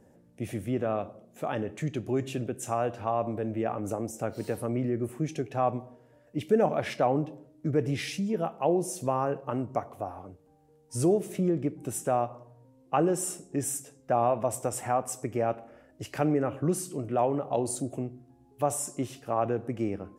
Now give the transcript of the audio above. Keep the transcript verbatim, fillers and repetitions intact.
wie viel wir da für eine Tüte Brötchen bezahlt haben, wenn wir am Samstag mit der Familie gefrühstückt haben. Ich bin auch erstaunt über die schiere Auswahl an Backwaren. So viel gibt es da. Alles ist da, was das Herz begehrt. Ich kann mir nach Lust und Laune aussuchen, was ich gerade begehre.